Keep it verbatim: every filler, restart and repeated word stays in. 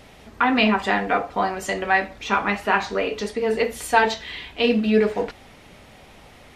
I may have to end up pulling this into my Shop My Stash late just because it's such a beautiful